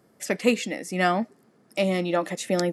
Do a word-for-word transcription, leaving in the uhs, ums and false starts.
expectation is, you know, and you don't catch feelings